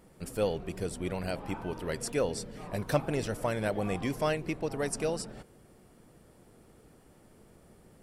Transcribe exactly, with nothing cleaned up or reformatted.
filled because we don't have people with the right skills. And companies are finding that when they do find people with the right skills,